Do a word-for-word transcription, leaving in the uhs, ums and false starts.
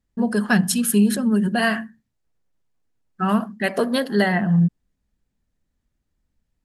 một cái khoản chi phí cho người thứ ba. Đó, cái tốt nhất là